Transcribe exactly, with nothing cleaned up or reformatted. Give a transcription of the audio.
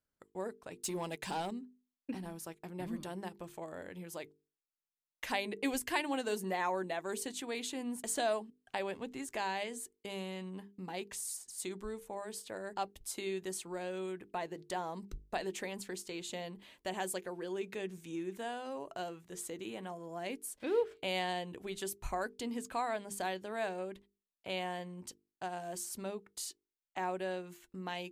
work. Like, do you want to come? And I was like, I've never done that before. And he was like, kind. It was kind of one of those now or never situations. So I went with these guys in Mike's Subaru Forester up to this road by the dump, by the transfer station that has like a really good view, though, of the city and all the lights. Ooh. And we just parked in his car on the side of the road and uh, smoked out of Mike's